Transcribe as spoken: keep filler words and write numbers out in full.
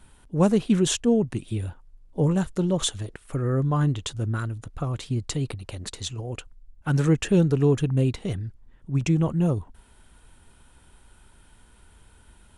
Whether he restored the ear, or left the loss of it for a reminder to the man of the part he had taken against his Lord, and the return the Lord had made him, we do not know.